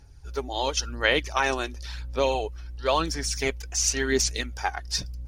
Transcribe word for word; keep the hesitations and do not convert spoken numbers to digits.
The demolition ragged island, though dwellings escaped serious impact.